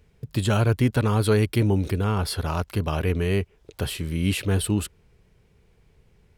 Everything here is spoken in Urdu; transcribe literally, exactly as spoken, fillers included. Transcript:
تجارتی تنازعے کے ممکنہ اثرات کے بارے میں تشویش محسوس